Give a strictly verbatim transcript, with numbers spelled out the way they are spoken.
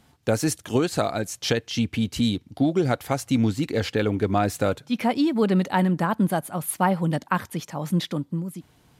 Das ist größer als ChatGPT. Google hat fast die Musikerstellung gemeistert. Die K I wurde mit einem Datensatz aus zweihundertachtzigtausend Stunden Musik.